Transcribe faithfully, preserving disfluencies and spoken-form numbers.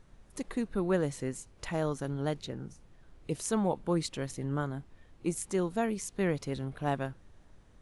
Mister Cooper Willis's Tales and Legends, if somewhat boisterous in manner, is still very spirited and clever.